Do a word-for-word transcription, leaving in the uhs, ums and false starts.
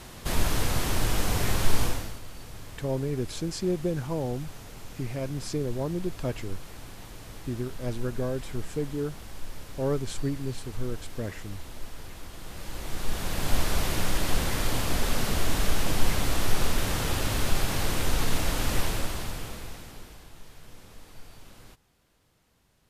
told me that since he had been home, he hadn't seen a woman to touch her, either as regards her figure or the sweetness of her expression.